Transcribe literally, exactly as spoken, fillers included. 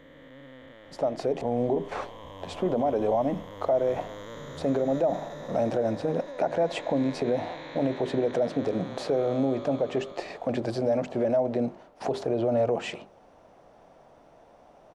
în țări, un grup destul de mare de oameni care se îngrămădeau la intrarea în țară, a creat și condițiile unei posibile transmiteri. Să nu uităm că acești concetățeni de-ai noștri veneau din fostele zone roșii.